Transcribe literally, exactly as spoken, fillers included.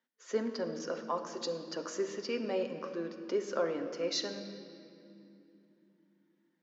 Symptoms of oxygen toxicity may include disorientation,